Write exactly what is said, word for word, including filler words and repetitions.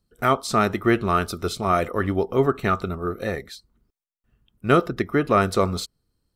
outside the grid lines of the slide, or you will overcount the number of eggs. Note that the grid lines on the